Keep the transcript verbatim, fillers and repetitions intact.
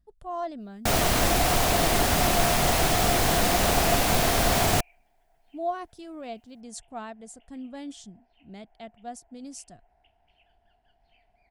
O Polyman. More accurately described as a convention met at Westminster.